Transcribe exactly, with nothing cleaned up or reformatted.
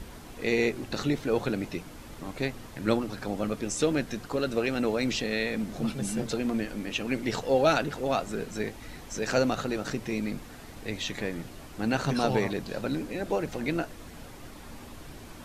אה, הוא תחליף לאוכל אמיתי, אוקיי? הם לא אומרים לך כמובן בפרסומת את כל הדברים הנוראים שמוצרים שאומרים לכאורה, לכאורה, זה, זה, זה אחד המאכלים הכי טעימים אה, שקיימים. מנה חמה בילד, אבל בואו נפרגן לה.